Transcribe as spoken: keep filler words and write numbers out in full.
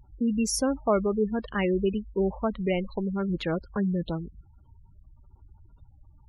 ই বিশ্বৰ সৰ্ববৃহৎ আয়ুৰ্বেদিক ঔষধ ব্ৰেণ্ডসমূহৰ ভিতৰত অন্যতম।